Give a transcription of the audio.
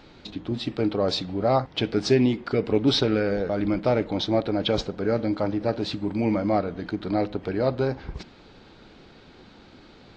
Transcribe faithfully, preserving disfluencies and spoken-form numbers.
instituții pentru a asigura cetățenii că produsele alimentare consumate în această perioadă, în cantitate sigur mult mai mare decât în altă perioadă,